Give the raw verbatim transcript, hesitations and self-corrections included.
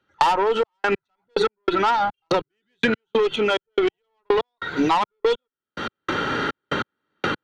ఆ రోజు ఆయన చంపేసిన రోజున బీబీసీ న్యూస్ వచ్చింది, విజయవాడలో నలభై రోజులు